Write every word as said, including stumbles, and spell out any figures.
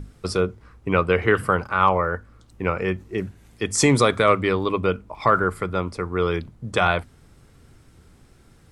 that, you know, they're here for an hour, you know, it, it, it seems like that would be a little bit harder for them to really dive.